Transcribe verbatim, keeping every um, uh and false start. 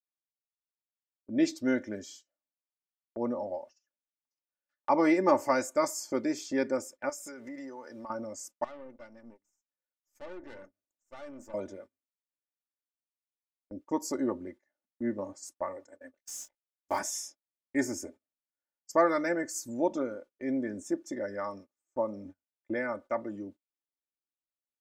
Nicht möglich ohne Orange. Aber wie immer, falls das für dich hier das erste Video in meiner Spiral Dynamics Folge sein sollte, ein kurzer Überblick über Spiral Dynamics. Was ist es denn? Spiral Dynamics wurde in den siebziger Jahren von Claire W.